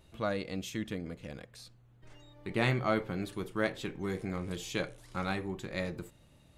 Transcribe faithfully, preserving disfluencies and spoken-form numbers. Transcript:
play and shooting mechanics. The game opens with Ratchet working on his ship, unable to add the